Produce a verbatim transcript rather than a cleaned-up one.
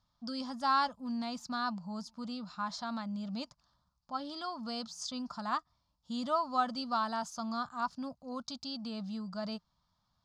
दुई हजार उन्नाइसमा भोजपुरी भाषामा निर्मित पहिलो वेब श्रृङ्खला हिरो वर्दीवालासँग आफ्नो ओटिटी डेब्यू गरे।